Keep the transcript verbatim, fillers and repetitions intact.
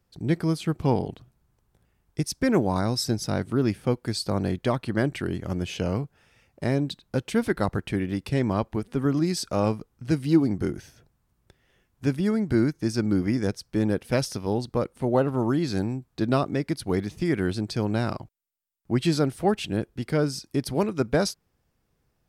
Nicholas Rapold. It's been a while since I've really focused on a documentary on the show, and a terrific opportunity came up with the release of The Viewing Booth. The Viewing Booth is a movie that's been at festivals but for whatever reason did not make its way to theaters until now, which is unfortunate because it's one of the best